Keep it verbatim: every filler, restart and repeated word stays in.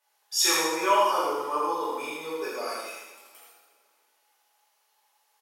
Se unió a los nuevos dominios de Valle.